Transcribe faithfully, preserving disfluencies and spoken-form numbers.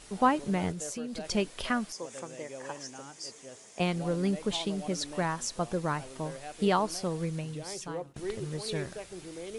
white man seemed to take counsel from their customs, and relinquishing his grasp of the rifle, he also remained silent and reserved.